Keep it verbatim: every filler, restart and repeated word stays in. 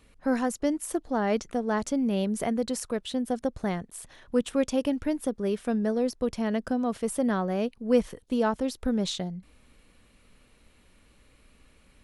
Her husband supplied the Latin names and the descriptions of the plants, which were taken principally from Miller's Botanicum Officinale, with the author's permission.